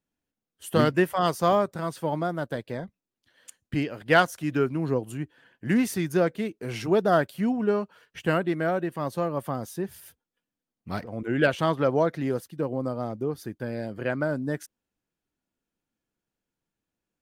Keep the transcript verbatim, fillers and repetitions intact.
C'est oui. un défenseur transformé en attaquant. Puis regarde ce qu'il est devenu aujourd'hui. Lui, il s'est dit, OK, je jouais dans Q, là, j'étais un des meilleurs défenseurs offensifs. Ouais. On a eu la chance de le voir avec les Huskies de Rwanda. C'était vraiment un excellent.